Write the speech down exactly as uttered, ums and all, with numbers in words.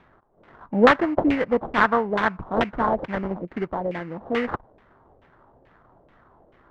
Welcome to the Travel Lab Podcast. My name is Nikita Fada and I'm your host.